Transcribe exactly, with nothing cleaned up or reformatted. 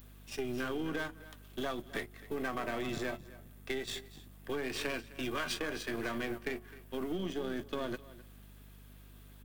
se inaugura la U T E C, una maravilla que es, puede ser y va a ser seguramente orgullo de todas las